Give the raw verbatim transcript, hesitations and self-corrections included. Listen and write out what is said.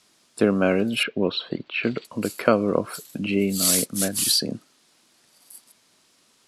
Their marriage was featured on the cover of G N I magazine.